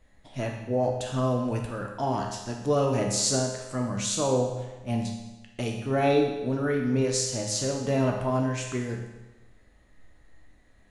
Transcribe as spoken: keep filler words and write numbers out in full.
had walked home with her aunt. The glow had sunk from her soul, and a gray, wintry mist had settled down upon her spirit.